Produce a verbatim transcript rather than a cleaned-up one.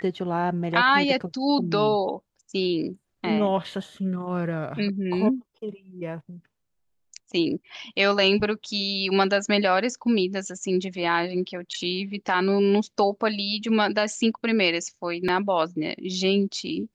pizza de lá, a melhor Ai, comida é que eu comi. tudo! Sim, é. Nossa senhora, como Uhum. eu queria. Sim, eu lembro que uma das melhores comidas assim de viagem que eu tive tá no, no topo ali de uma das cinco primeiras, foi na Bósnia. Gente,